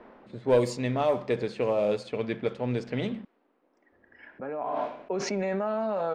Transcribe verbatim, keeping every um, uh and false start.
que ce soit au cinéma ou peut-être sur, euh, sur des plateformes de streaming? Bah alors, au cinéma,